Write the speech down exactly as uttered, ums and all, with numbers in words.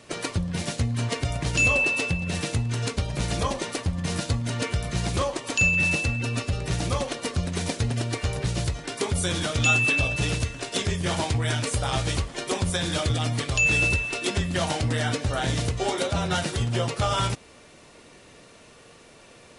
Sell your land for nothing, even if you're hungry and starving. Don't sell your land for nothing, even if you're hungry and crying. Hold your land and reap your corn.